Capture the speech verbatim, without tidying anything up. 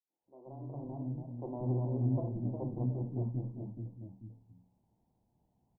gran renom com a organista i compositor.